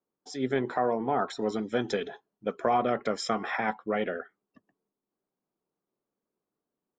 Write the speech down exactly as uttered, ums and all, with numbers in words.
Perhaps even Karl Marx was invented, the product of some hack writer.